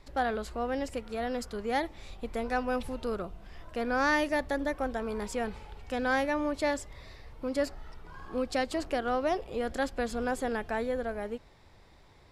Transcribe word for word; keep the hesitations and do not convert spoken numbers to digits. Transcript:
Para los jóvenes que quieran estudiar y tengan buen futuro, que no haya tanta contaminación, que no haya muchas, muchos muchachos que roben y otras personas en la calle drogadictas.